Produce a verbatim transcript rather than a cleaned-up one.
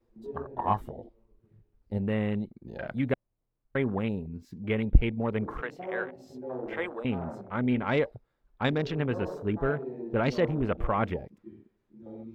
are awful. And then yeah. you got Trey Waynes getting paid more than Chris Harris. Trey Waynes, I mean, I I mentioned him as a sleeper, but I said he was a project.